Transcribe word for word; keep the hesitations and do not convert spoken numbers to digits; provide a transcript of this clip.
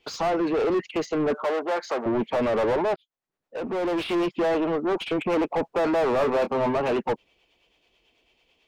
sadece elit kesimde kalacaksa bu uçan arabalar, e, böyle bir şeye ihtiyacımız yok. Çünkü helikopterler var. Zaten onlar helikopter